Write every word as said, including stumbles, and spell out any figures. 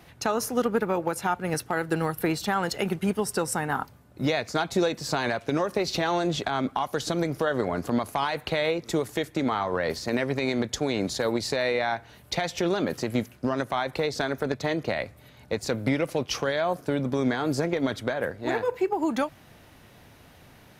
Tell us a little bit about what's happening as part of the North Face Challenge, and can people still sign up? Yeah, it's not too late to sign up. The North Face Challenge um, offers something for everyone, from a five K to a fifty mile race and everything in between. So we say uh, test your limits. If you've run a five K, sign up for the ten K. It's a beautiful trail through the Blue Mountains. Doesn't get much better. Yeah. What about people who don't